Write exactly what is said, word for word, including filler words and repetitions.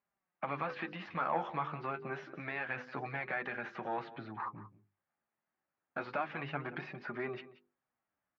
Aber was wir diesmal auch machen sollten, ist mehr Restaurant, mehr geile Restaurants besuchen. Also da finde ich, haben wir ein bisschen zu wenig.